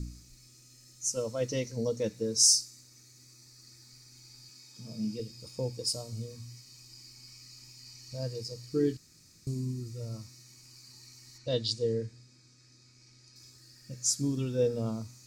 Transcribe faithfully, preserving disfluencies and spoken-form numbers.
So if I take a look at this, let me get it to focus on here. That is a pretty smooth uh, edge there. It's smoother than uh,